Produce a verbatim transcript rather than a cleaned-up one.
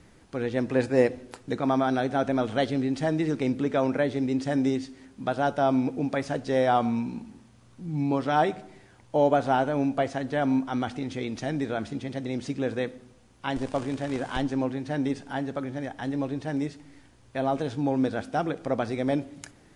pues, exemples de, de com hem analitzat el tema dels règims d'incendis i el que implica un règim d'incendis basat en un paisatge amb mosaic o basat en un paisatge amb, amb extinció d'incendis. A l'extinció d'incendis tenim cicles d'anys de pocs incendis, anys de molts incendis, anys de pocs incendis, anys de molts incendis, i l'altre és molt més estable, però bàsicament